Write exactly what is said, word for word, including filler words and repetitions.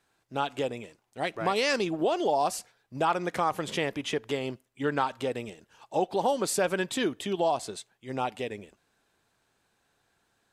not getting in. Right? right? Miami, one loss, not in the conference championship game, you're not getting in. Oklahoma, seven and two, two losses, you're not getting in.